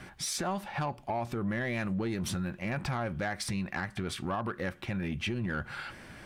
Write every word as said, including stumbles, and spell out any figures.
Self-help author Marianne Williamson and anti-vaccine activist Robert F. Kennedy Junior